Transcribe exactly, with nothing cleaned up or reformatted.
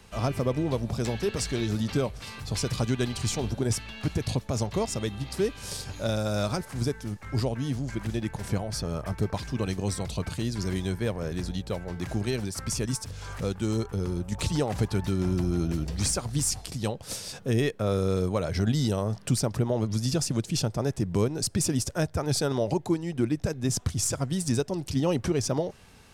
Ralph Ababou, on va vous présenter parce que les auditeurs sur cette radio de la nutrition ne vous connaissent peut-être pas encore, ça va être vite fait. Euh, Ralph, vous êtes aujourd'hui, vous, vous donnez des conférences un peu partout dans les grosses entreprises, vous avez une verve, les auditeurs vont le découvrir, vous êtes spécialiste de, euh, du client, en fait, de, de, du service client. Et euh, voilà, je lis hein, tout simplement, vous dire si votre fiche internet est bonne, spécialiste internationalement reconnu de l'état d'esprit service, des attentes clients et plus récemment